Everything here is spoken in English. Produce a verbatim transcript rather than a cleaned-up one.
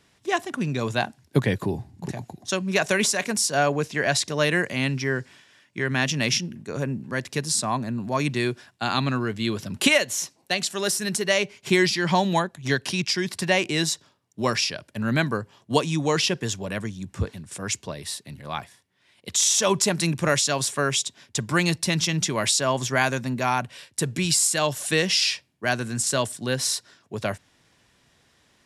Yeah, I think we can go with that. Okay, cool. Cool, okay. cool, cool. So you got thirty seconds uh, with your escalator and your your imagination. Go ahead and write the kids a song, and while you do, uh, I'm going to review with them. Kids, thanks for listening today. Here's your homework. Your key truth today is worship. And remember, what you worship is whatever you put in first place in your life. It's so tempting to put ourselves first, to bring attention to ourselves rather than God, to be selfish rather than selfless with our